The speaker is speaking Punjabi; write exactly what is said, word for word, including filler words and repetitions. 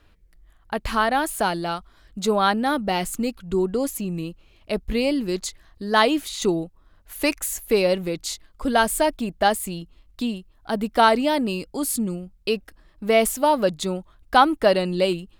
ਅਠਾਰਾਂ ਸਾਲਾ ਜੋਆਨਾ ਬੇਸਨਿਕ ਡੁਡੂਸ਼ੀ ਨੇ ਅਪ੍ਰੈਲ ਵਿੱਚ ਲਾਈਵ ਸ਼ੋਅ ਫਿਕਸ ਫੇਅਰ ਵਿੱਚ ਖੁਲਾਸਾ ਕੀਤਾ ਸੀ ਕਿ ਅਧਿਕਾਰੀਆਂ ਨੇ ਉਸ ਨੂੰ ਇੱਕ ਵੇਸਵਾ ਵਜੋਂ ਕੰਮ ਕਰਨ ਲਈ